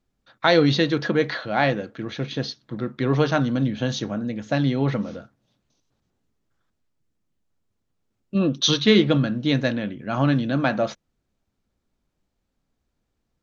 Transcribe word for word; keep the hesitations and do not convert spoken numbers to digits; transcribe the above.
还有一些就特别可爱的，比如说是，比如比如说像你们女生喜欢的那个三丽鸥什么的。嗯，直接一个门店在那里，然后呢，你能买到